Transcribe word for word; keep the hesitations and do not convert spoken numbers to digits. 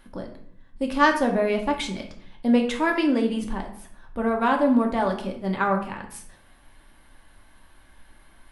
The cats are very affectionate and make charming ladies' pets, but are rather more delicate than our cats.